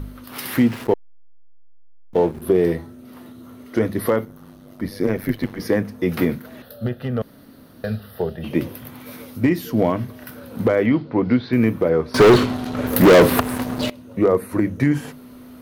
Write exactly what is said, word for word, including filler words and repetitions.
feed for of uh, twenty-five percent, fifty percent again, making up for the day. This one, by you producing it by yourself, you have you have reduced